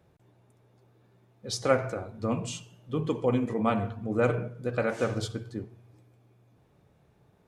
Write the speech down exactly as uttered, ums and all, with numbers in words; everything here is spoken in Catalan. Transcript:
Es tracta, doncs, d'un topònim romànic modern de caràcter descriptiu.